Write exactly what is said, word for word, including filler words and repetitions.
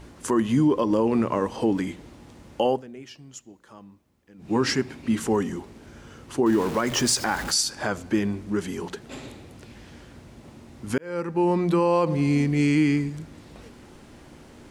For you alone are holy. All the nations will come and worship before you, for your righteous acts have been revealed. Verbum Domini.